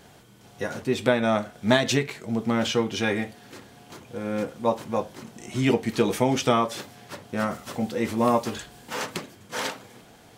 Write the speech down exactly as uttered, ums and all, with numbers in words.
Ja, het is bijna magic, om het maar zo te zeggen. Uh, wat, wat hier op je telefoon staat, ja, komt even later